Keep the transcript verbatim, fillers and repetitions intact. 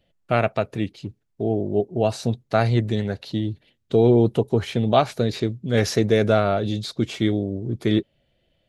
Cara, Patrick, o, o, o assunto tá rendendo aqui. Tô, tô curtindo bastante essa ideia da, de discutir o, inte-